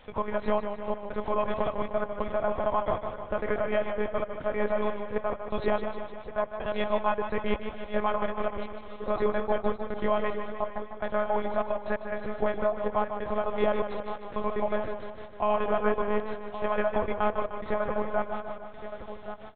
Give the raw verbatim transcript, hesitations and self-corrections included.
Su combinación con su Colombia con la cuenta metropolitana de Bucaramanga, la Secretaría de la Secretaría de Salud y Seguridad Social, se está acompañando más de seis mil hermanos venezolanos, situaciones cuerpos equivalen a estar movilizando cincuenta venezolanos diarios en los últimos meses. Ahora el reto de manera coordinada con la Policía Metropolitana.